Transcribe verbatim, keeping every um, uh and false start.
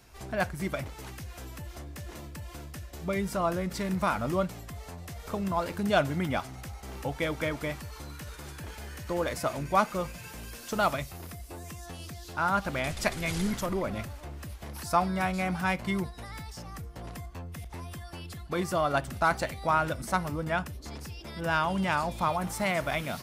Hay là cái gì vậy? Bây giờ lên trên vả nó luôn. Không nó lại cứ nhờn với mình à? Ok ok ok. Tôi lại sợ ông quá cơ. Chỗ nào vậy? À, thằng bé chạy nhanh như chó đuổi này. Xong nha anh em, hai kill. Bây giờ là chúng ta chạy qua lượng xăng rồi luôn nhá. Láo nháo pháo ăn xe vậy anh à?